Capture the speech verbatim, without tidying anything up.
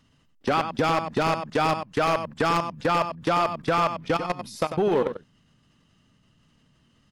Job, job, job, job, job, job, job, job, job, job, sahur.